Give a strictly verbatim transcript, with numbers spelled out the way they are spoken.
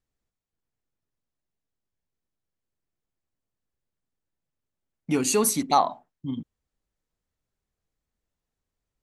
有休息到，嗯